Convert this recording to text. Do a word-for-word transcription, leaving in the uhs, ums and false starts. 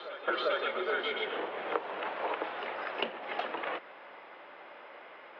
for second position.